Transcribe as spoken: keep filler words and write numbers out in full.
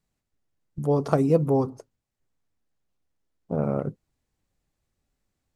बहुत हाई है बहुत।